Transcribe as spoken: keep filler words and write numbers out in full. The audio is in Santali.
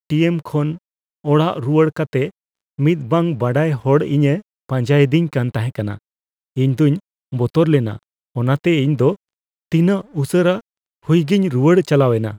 ᱴᱤ ᱮᱢ ᱠᱷᱚᱱ ᱚᱲᱟᱜ ᱨᱩᱣᱟᱹᱲ ᱠᱟᱛᱮ ᱢᱤᱫ ᱵᱟᱝ ᱵᱟᱰᱟᱭ ᱦᱚᱲ ᱤᱧᱮ ᱯᱟᱸᱡᱟᱭᱮᱫᱤᱧ ᱠᱟᱱ ᱛᱟᱦᱮᱠᱟᱱᱟ ᱾ ᱤᱧ ᱫᱩᱧ ᱵᱚᱛᱚᱨ ᱞᱮᱱᱟ, ᱚᱱᱟᱛᱮ ᱤᱧ ᱫᱚ ᱛᱤᱱᱟᱹᱜ ᱩᱥᱟᱹᱨᱟ ᱦᱩᱭᱜᱤᱧ ᱨᱩᱣᱟᱹᱲ ᱪᱟᱞᱟᱣ ᱮᱱᱟ ᱾